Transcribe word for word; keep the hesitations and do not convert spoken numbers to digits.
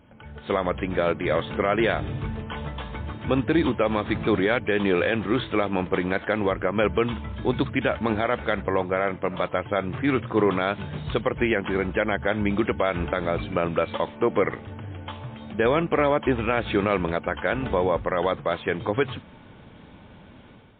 Selamat tinggal di Australia. Menteri Utama Victoria Daniel Andrews telah memperingatkan warga Melbourne untuk tidak mengharapkan pelonggaran pembatasan virus corona seperti yang direncanakan minggu depan tanggal sembilan belas Oktober. Dewan Perawat Internasional mengatakan bahwa perawat pasien COVID